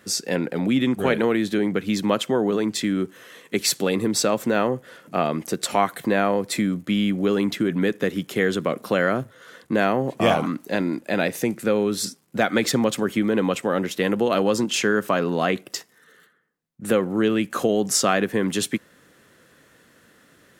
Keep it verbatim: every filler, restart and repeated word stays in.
and and we didn't quite right. know what he was doing, but he's much more willing to explain himself now, um, to talk now, to be willing to admit that he cares about Clara now. Yeah. Um, and, and I think those, that makes him much more human and much more understandable. I wasn't sure if I liked the really cold side of him just because